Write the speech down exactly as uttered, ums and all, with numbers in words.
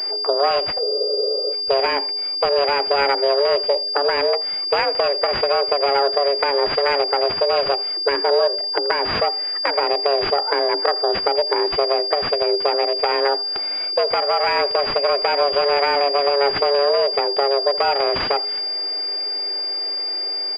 Kuwait, Iraq, Emirati Arabi Uniti, Oman e anche il presidente dell'autorità nazionale palestinese Mahmoud Abbas a dare peso alla proposta di pace del presidente americano. Interverrà anche il segretario generale delle Nazioni Unite Antonio Guterres